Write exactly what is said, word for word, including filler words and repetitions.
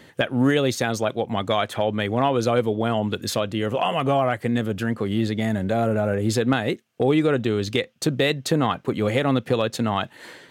that really sounds like what my guy told me when I was overwhelmed at this idea of, oh my God, I can never drink or use again and da da da da. He said, mate, all you got to do is get to bed tonight, put your head on the pillow tonight,